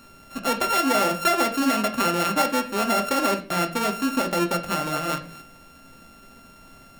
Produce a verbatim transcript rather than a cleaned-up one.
呃，这个有收回机能的考量，或是符合收回呃这个需求的一个考量啊。